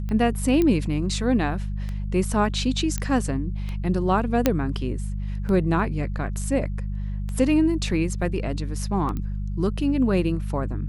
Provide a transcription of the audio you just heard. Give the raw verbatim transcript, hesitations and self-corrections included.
And that same evening, sure enough, they saw Chi-Chi's cousin and a lot of other monkeys, who had not yet got sick, sitting in the trees by the edge of a swamp, looking and waiting for them.